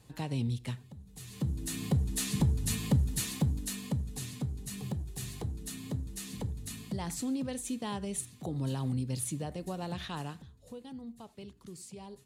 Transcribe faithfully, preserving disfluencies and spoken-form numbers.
académica. Las universidades, como la Universidad de Guadalajara, juegan un papel crucial